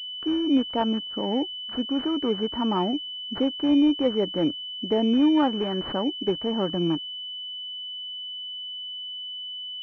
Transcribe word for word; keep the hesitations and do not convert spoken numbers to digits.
नि गामिखौ जिगुजौ द'जिथाम आव जेकेनि गेजेरजों द निउ अरलियन्सआव दैथायहरदोंमोन।